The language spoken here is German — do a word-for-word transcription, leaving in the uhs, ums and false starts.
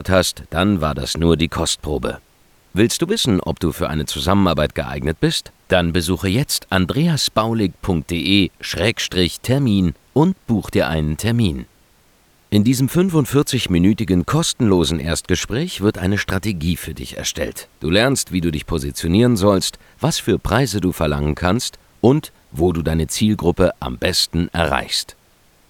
hast, dann war das nur die Kostprobe. Willst du wissen, ob du für eine Zusammenarbeit geeignet bist? Dann besuche jetzt andreasbaulig punkt de Schrägstrich Termin und buch dir einen Termin. In diesem fünfundvierzig-minütigen kostenlosen Erstgespräch wird eine Strategie für dich erstellt. Du lernst, wie du dich positionieren sollst, was für Preise du verlangen kannst und wo du deine Zielgruppe am besten erreichst.